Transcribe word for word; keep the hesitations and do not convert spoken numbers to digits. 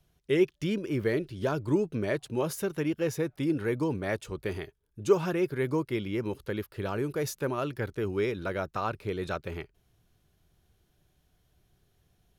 ایک team event یا group match مؤثر طریقے سے تین ریگو میچ ہوتے ہیں جو ہر ایک ریگو کے لیے مختلف کھلاڑیوں کا استعمال کرتے ہوئے لگاتار کھیلے جاتے ہیں۔